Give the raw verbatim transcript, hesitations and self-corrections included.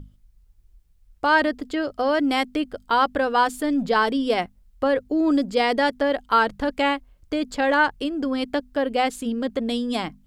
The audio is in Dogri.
भारत च अनैतिक आप्रवासन जारी ऐ पर हून जैदातर आर्थक ऐ ते छड़ा हिंदुएं तक्कर गै सीमत नेईं ऐ।